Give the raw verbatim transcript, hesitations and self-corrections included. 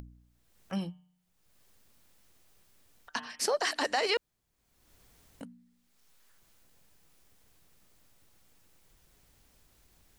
うん。あ、そうだ、あ、大丈夫。